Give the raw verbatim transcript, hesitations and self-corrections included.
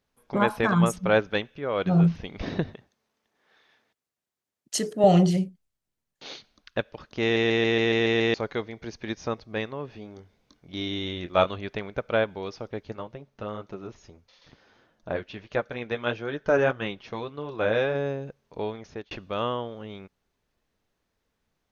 Comecei numas Lataço. praias bem piores, Ah, assim. tipo onde? É porque. Só que eu vim pro Espírito Santo bem novinho. E lá no Rio tem muita praia boa, só que aqui não tem tantas assim. Aí eu tive que aprender majoritariamente ou no Lé, ou em Setibão, em